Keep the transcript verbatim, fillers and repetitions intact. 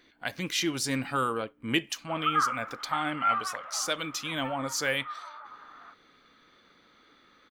I think she was in her like mid-twenties, and at the time I was like seventeen, I want to say.